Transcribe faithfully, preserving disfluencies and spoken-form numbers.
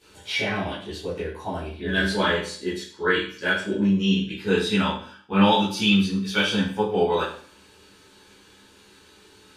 challenge is what they're calling it here. And that's why it's it's great. That's what we need, because, you know, when all the teams, especially in football, were like,